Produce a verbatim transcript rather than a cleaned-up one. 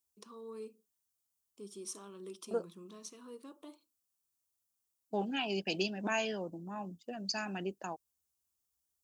Thôi, thì chỉ sợ là lịch trình Được. của chúng ta sẽ hơi gấp đấy. bốn ngày thì phải đi máy bay rồi, đúng không? Chứ làm sao mà đi tàu.